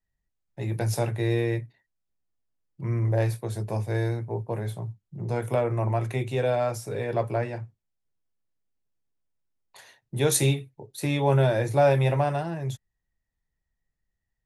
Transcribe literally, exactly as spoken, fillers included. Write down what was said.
Hay que pensar que, mm, ¿ves? Pues entonces, pues por eso. Entonces, claro, es normal que quieras eh, la playa. Yo sí, sí, bueno, es la de mi hermana. En